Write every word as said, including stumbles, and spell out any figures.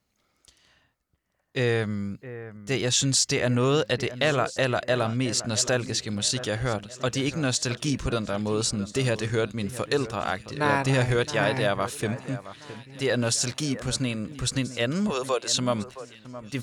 Øhm, det, jeg synes, det er noget af det aller, aller, aller mest nostalgiske musik, jeg har hørt. Og det er ikke nostalgi på den der måde, sådan, det her, det hørte mine forældre-agtigt. Nej, det her hørte jeg, da jeg var femten. Det er nostalgi på sådan en, på sådan en anden måde, hvor det er som om, det,